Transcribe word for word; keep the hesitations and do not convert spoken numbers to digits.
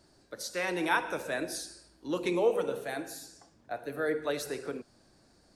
but standing at the fence, looking over the fence at the very place they couldn't